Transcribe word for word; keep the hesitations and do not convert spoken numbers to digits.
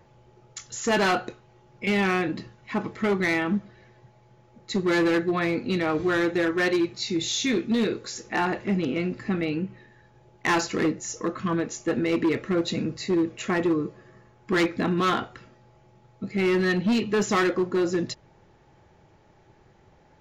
set up and have a program to where they're going, you know, where they're ready to shoot nukes at any incoming asteroids or comets that may be approaching to try to break them up. Okay, and then he, this article goes into